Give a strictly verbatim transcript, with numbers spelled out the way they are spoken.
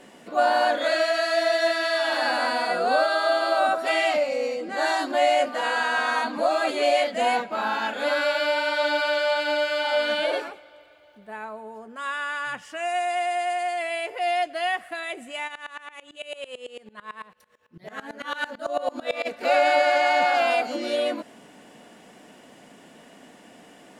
Да у наших да хозяина, да надумай к ним.